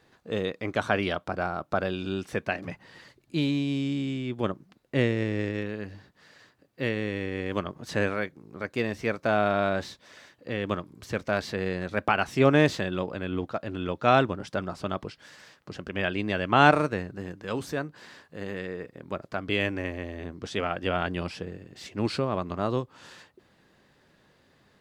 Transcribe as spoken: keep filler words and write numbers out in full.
eh, encajaría para, para el Z M. Y bueno, eh, eh, bueno se re- requieren ciertas... Eh, bueno, ciertas eh, reparaciones en, lo, en, el loca, en el local. Bueno, está en una zona pues, pues en primera línea de mar, de, de, de Ocean. Eh, bueno, también eh, pues lleva, lleva años eh, sin uso, abandonado.